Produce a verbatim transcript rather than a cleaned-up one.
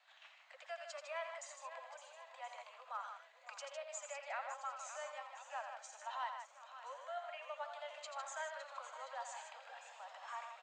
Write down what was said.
Ketika kejadian, kesemua penghuni tiada di rumah. Kejadian disedari awak mangsa yang tinggal bersebelahan. Bomba menerima panggilan kecemasan pada pukul dua belas dua puluh lima tengah hari.